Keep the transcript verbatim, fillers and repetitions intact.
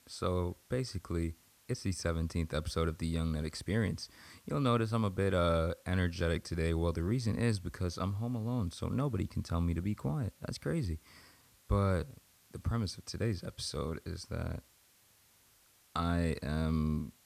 So basically, it's the seventeenth episode of the Young Nut Experience. You'll notice I'm a bit uh energetic today. Well, the reason is because I'm home alone, so nobody can tell me to be quiet. That's crazy. But the premise of today's episode is that I am